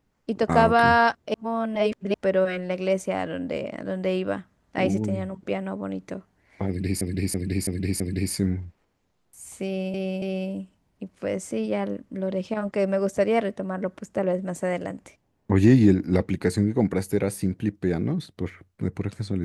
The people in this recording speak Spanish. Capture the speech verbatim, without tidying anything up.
Y Ah, ok. tocaba en un edificio, pero en la iglesia donde, donde iba. Ahí sí Uy, tenían un piano bonito. padrísimo, padrísimo, padrísimo, padrísimo. Sí, y pues sí, ya lo dejé, aunque me gustaría retomarlo pues tal vez más adelante. Oye, ¿y el- la aplicación que compraste era Simply Pianos? Por, de pura casualidad.